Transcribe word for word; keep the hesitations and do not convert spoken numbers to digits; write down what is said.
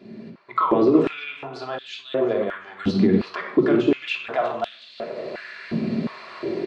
Никола Задов за мен лично най-големия български архитект, макар че обичам да казвам най-